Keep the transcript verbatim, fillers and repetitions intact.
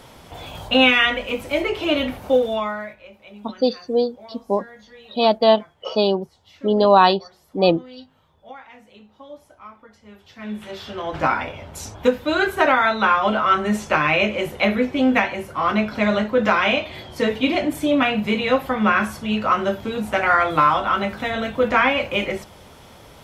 And it's indicated for if anyone has oral surgery Heather Zeus Minoai's name. Or as a post-operative transitional diet. The foods that are allowed on this diet is everything that is on a Clear Liquid diet. So if you didn't see my video from last week on the foods that are allowed on a Clear Liquid diet, it is